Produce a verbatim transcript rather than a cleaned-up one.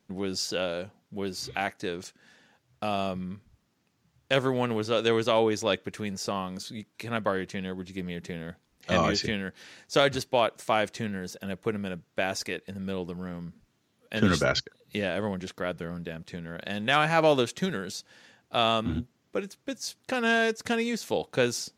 was uh, was active, um, everyone was uh, there was always like between songs, can I borrow your tuner? Would you give me your tuner? Hand oh, me your tuner. So I just bought five tuners and I put them in a basket in the middle of the room. And tuner just, basket. Yeah, everyone just grabbed their own damn tuner, and now I have all those tuners. Um, mm-hmm. But it's it's kind of it's kind of useful because